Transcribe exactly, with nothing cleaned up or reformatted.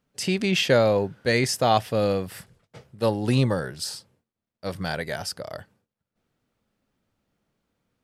T V show based off of the lemurs of Madagascar.